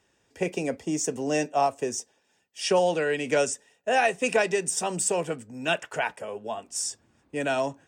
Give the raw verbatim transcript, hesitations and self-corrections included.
picking a piece of lint off his shoulder, and he goes, I think I did some sort of nutcracker once, you know?